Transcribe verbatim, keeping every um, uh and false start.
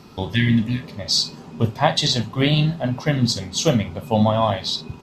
there in the bleakness, with patches of green and crimson swimming before my eyes.